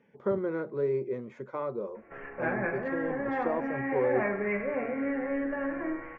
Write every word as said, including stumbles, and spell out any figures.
permanently in Chicago and became self-employed.